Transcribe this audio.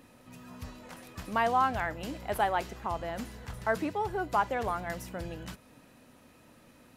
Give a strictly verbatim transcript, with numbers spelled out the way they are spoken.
My long army, as I like to call them, are people who have bought their long arms from me.